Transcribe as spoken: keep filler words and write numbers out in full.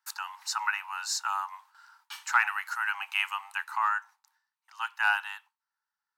Somebody was um, trying to recruit him and gave him their card. He looked at it,